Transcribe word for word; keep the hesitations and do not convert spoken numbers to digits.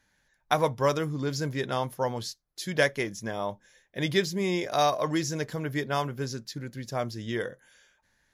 I have a brother who lives in Vietnam for almost two decades now, and he gives me uh, a reason to come to Vietnam to visit two to three times a year.